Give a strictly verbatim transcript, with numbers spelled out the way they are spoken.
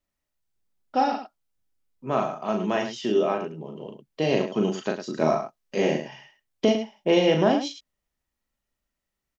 が、まあ、あの、毎週あるもので、このふたつが、ええ。で、ええ、毎